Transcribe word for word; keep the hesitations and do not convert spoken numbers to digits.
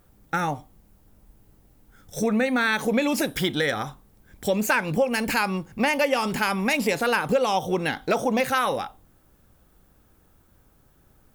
อ้าวคุณไม่มาคุณไม่รู้สึกผิดเลยเหรอผมสั่งพวกนั้นทำแม่งก็ยอมทำแม่งเสียสละเพื่อรอคุณน่ะแล้วคุณไม่เข้าอ่ะ